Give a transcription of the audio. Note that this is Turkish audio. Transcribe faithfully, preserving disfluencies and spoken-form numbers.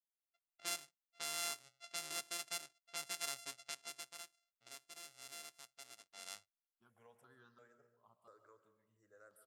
Ya Grotto'yu gönderelim. Hatta Grotto'daki hileler